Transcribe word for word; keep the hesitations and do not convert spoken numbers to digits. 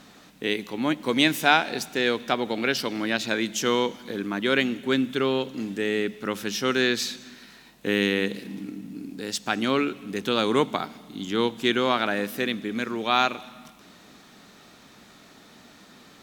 Eh, como, comienza este octavo congreso, como ya se ha dicho, el mayor encuentro de profesores eh, de español de toda Europa. Y yo quiero agradecer en primer lugar